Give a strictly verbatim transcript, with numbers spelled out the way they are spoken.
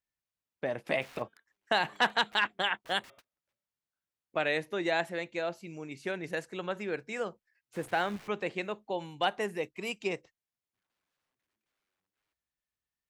Perfecto. Para esto ya se habían quedado sin munición y ¿sabes qué es lo más divertido? Se estaban protegiendo con bates de cricket.